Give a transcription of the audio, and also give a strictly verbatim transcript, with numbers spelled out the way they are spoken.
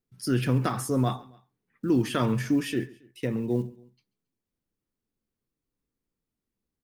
自称大司马，录尚书事、天门公。